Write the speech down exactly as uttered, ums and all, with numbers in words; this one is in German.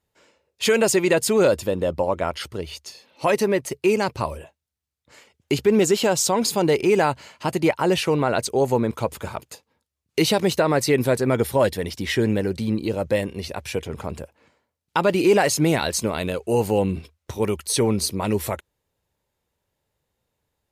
Schön, dass ihr wieder zuhört, wenn der Borgard spricht. Heute mit Ela Paul. Ich bin mir sicher, Songs von der Ela hattet ihr alle schon mal als Ohrwurm im Kopf gehabt. Ich habe mich damals jedenfalls immer gefreut, wenn ich die schönen Melodien ihrer Band nicht abschütteln konnte. Aber die Ela ist mehr als nur eine Ohrwurm-Produktionsmanufaktur.